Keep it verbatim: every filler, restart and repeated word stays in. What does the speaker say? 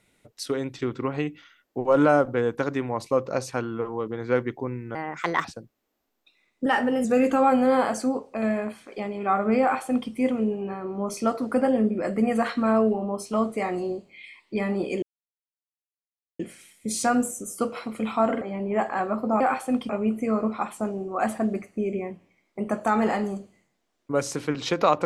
تسوقي انت وتروحي، ولا بتاخدي مواصلات اسهل وبالنسبه لك بيكون آه، حل احسن؟ لا، بالنسبة لي طبعا ان انا اسوق آه، ف- يعني بالعربية احسن كتير من مواصلات وكده، لان بيبقى الدنيا زحمة ومواصلات يعني يعني ال- في الشمس الصبح وفي الحر، يعني لا، باخد عربية احسن كتير، عربيتي واروح احسن واسهل بكتير يعني. انت بتعمل انهي؟ بس في الشتاء